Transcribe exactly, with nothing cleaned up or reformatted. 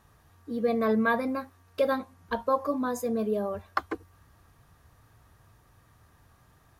y Benalmádena quedan a poco más de media hora.